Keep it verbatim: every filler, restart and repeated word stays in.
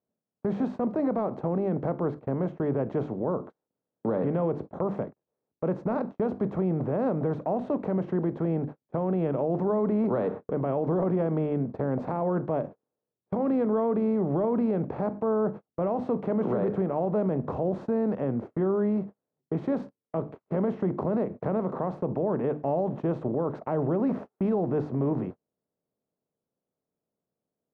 There's just something about Tony and Pepper's chemistry that just works. Right. You know, it's perfect. But it's not just between them. There's also chemistry between Tony and Old Rhodey. Right. And by Old Rhodey, I mean Terrence Howard. But Tony and Rhodey, Rhodey and Pepper, but also chemistry right. between all of them and Coulson and Fury. It's just a chemistry clinic kind of across the board. It all just works. I really feel this movie.